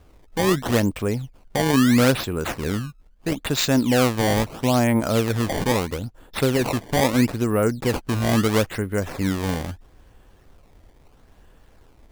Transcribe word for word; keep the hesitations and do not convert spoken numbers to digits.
Very gently, almost mercilessly, Victor sent Morval flying over his shoulder, so that he fell into the road just behind the retrogressing roar.